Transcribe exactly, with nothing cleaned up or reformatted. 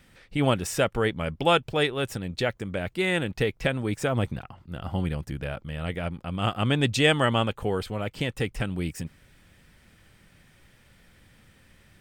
He wanted to separate my blood platelets and inject them back in and take ten weeks. I'm like, no, no, homie, don't do that, man. I got, I'm, I'm in the gym or I'm on the course when I can't take ten weeks. And